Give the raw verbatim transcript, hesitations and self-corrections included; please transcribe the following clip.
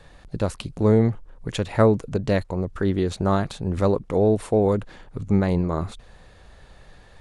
The dusky gloom, which had held the deck on the previous night, enveloped all forward of the mainmast.